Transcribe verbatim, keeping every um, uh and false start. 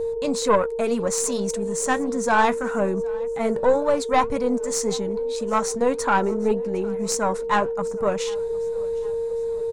In short, Ellie was seized with a sudden desire for home, and always rapid in decision, she lost no time in wriggling herself out of the bush.